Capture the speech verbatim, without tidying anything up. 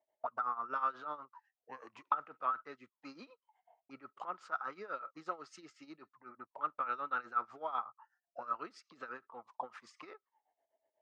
dans l'argent euh, du, entre parenthèses du pays et de prendre ça ailleurs. Ils ont aussi essayé de, de, de prendre, par exemple, dans les avoirs euh, russes qu'ils avaient conf, confisqués,